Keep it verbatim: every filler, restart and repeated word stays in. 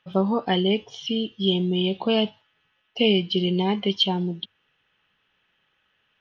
Hagati aho Alex yemeye ko yateye gerenade cyamunara.